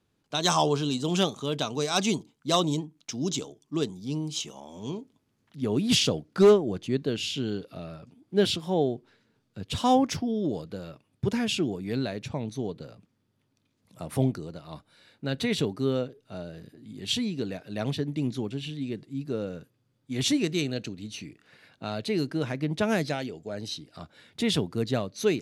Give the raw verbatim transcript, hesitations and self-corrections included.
大家好，我是李宗盛，和掌柜阿俊邀您煮酒论英雄。有一首歌，我觉得是呃那时候呃超出我的，不太是我原来创作的呃风格的啊。那这首歌呃也是一个量量身定做，这是一个一个也是一个电影的主题曲啊、呃。这个歌还跟张艾嘉有关系啊。这首歌叫《最